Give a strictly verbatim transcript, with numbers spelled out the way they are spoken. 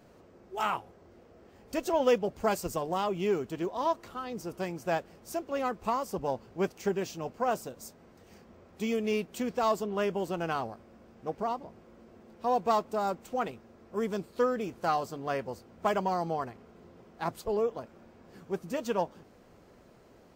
Wow! Digital label presses allow you to do all kinds of things that simply aren't possible with traditional presses. Do you need two thousand labels in an hour? No problem. How about uh, twenty or even thirty thousand labels by tomorrow morning? Absolutely. With digital,